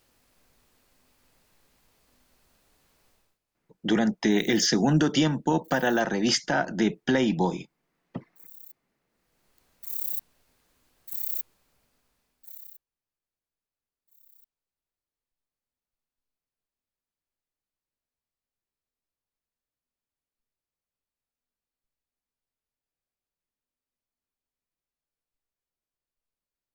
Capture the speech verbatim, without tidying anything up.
Durante el segundo tiempo para la revista de Playboy.